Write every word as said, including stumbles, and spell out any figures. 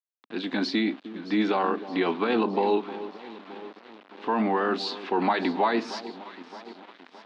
As you can see, these are the available firmwares for my device.